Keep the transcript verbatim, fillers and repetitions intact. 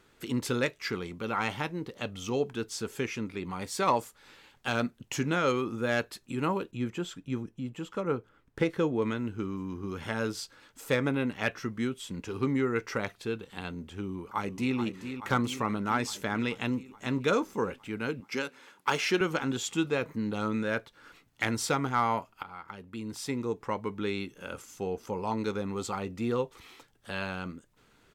intellectually, but I hadn't absorbed it sufficiently myself um, to know that, you know what, you've just you you just got to pick a woman who, who has feminine attributes and to whom you're attracted and who ideally, ideally comes ideally, from a nice ideally, family and, ideally, and go for it, you know. Just, I should have understood that and known that, and somehow uh, I'd been single probably uh, for, for longer than was ideal. Um,